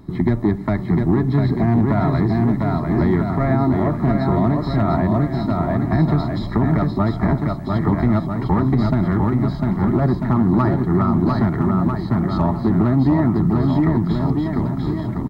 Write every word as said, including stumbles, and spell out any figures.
You get the effect of ridges and valleys. And valleys. Lay your crayon or pencil on its side, on its side, and just stroke up like that, stroking up toward the center, toward the center. Let it come light around the center, around the center. Softly blend the ends of the strokes.